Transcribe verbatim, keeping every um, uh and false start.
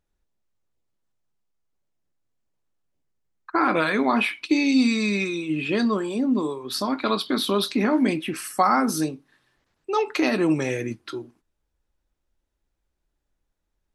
Cara, eu acho que genuíno são aquelas pessoas que realmente fazem, não querem o mérito.